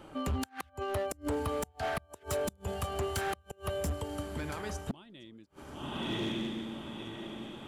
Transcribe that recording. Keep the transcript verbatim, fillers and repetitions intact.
Mein Name ist... My name is...